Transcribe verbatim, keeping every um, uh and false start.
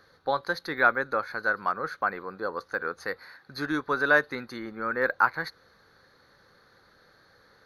পঞ্চাশটি গ্রামের দশ হাজার মানুষ পানিবন্দী অবস্থায় রয়েছে। জুড়ি উপজেলায় তিনটি ইউনিয়নের আঠাশ